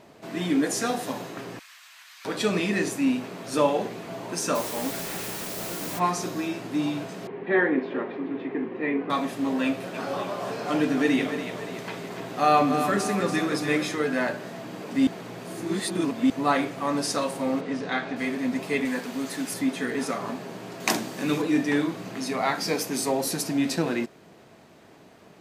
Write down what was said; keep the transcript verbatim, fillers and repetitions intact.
the unit cell phone. What you'll need is the Zoll, the cell phone, possibly the pairing instructions, which you can obtain probably from a link under the video. Um, the first thing they'll do is make sure that the Bluetooth light on the cell phone is activated, indicating that the Bluetooth feature is on. And then what you do is you'll access the Zoll system utility.